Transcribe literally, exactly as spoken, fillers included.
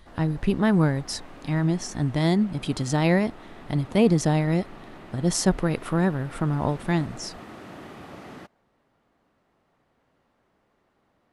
I repeat my words, Aramis, and then, if you desire it, and if they desire it, let us separate forever from our old friends.